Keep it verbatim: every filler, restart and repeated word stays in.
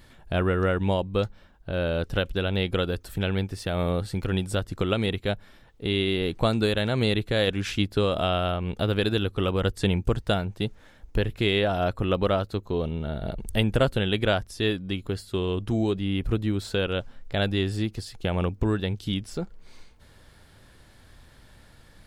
R R R Mob, Uh, Trap della Negro, ha detto finalmente siamo sincronizzati con l'America, e quando era in America è riuscito a, ad avere delle collaborazioni importanti, perché ha collaborato con uh, è entrato nelle grazie di questo duo di producer canadesi che si chiamano Bird and Kids.